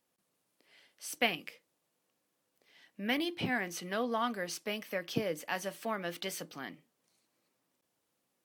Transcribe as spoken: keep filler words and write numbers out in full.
Spank. Many parents no longer spank their kids as a form of discipline.